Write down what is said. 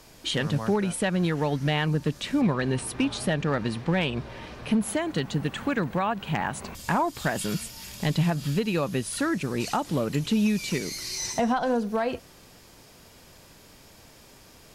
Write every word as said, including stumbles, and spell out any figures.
A forty-seven-year-old man with a tumor in the speech center of his brain consented to the Twitter broadcast, Our Presence, and to have the video of his surgery uploaded to YouTube. I felt like I was right